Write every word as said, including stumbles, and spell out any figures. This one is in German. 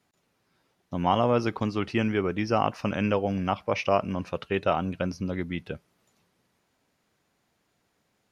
Normalerweise konsultieren wir bei dieser Art von Änderungen Nachbarstaaten und Vertreter angrenzender Gebiete.